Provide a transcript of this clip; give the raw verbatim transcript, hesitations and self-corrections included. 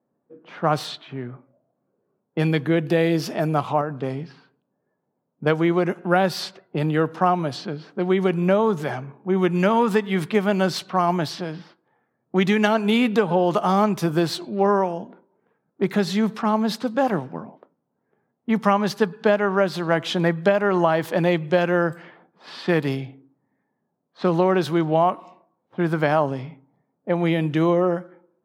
trust you in the good days and the hard days, that we would rest in your promises, that we would know them. We would know that you've given us promises. We do not need to hold on to this world because you've promised a better world. You promised a better resurrection, a better life, and a better city. So, Lord, as we walk through the valley and we endure